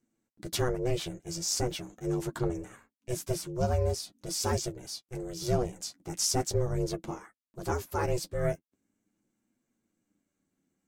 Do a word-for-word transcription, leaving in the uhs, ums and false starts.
Determination is essential in overcoming them. It's this willingness, decisiveness, and resilience that sets Marines apart. With our fighting spirit,